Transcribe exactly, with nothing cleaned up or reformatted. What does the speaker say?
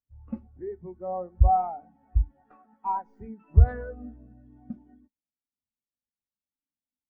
People going by, I see friends